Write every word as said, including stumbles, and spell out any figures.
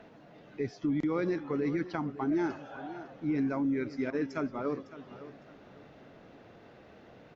Estudió en el Colegio Champagnat y en la Universidad de El Salvador.